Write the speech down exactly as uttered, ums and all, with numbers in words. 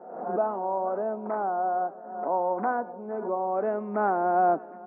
بهار من آمد نگار من